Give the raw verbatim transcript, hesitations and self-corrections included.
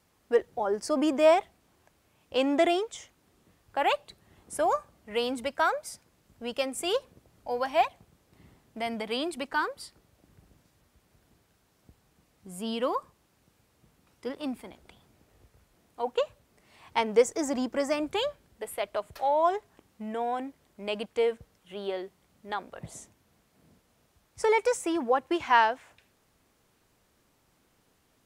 will also be there in the range, correct. So, range becomes, we can see over here, then the range becomes zero till infinity, okay. And this is representing the set of all non-negative real numbers. So, let us see what we have